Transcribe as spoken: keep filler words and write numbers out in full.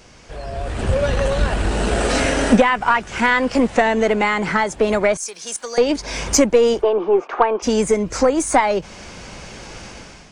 Gav, I can confirm that a man has been arrested. He's believed to be in his twenties, and police say